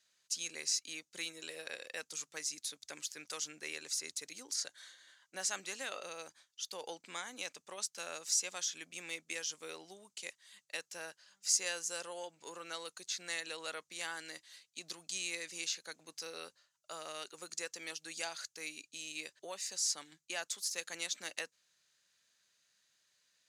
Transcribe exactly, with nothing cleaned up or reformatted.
и приняли эту же позицию, потому что им тоже надоели все эти рилсы. На самом деле, что old money — это просто все ваши любимые бежевые луки, это все The Rob, Brunello Cucinelli, Loro Piana и другие вещи, как будто э, вы где-то между яхтой и офисом. И отсутствие, конечно, это